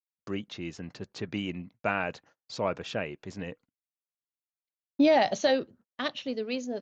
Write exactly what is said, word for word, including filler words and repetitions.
breaches and to, to be in bad cyber shape, isn't it? Yeah, so actually the reason that